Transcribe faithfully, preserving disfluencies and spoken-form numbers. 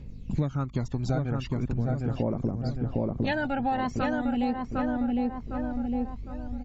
Qutlug' hamkasbim Zamir Ashkur e'tiboringizga havola qilamiz. Yana bir bor assalomu alaykum.